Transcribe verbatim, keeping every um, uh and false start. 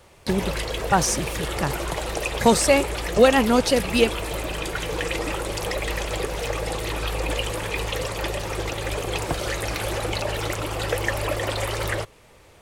Pacífica. José, buenas noches, bien.